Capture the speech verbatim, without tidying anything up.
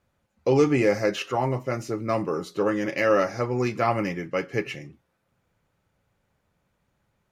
Olivia had strong offensive numbers during an era heavily dominated by pitching.